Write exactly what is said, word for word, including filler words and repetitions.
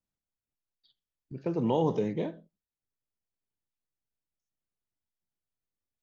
मेरे ख्याल तो नौ होते हैं क्या?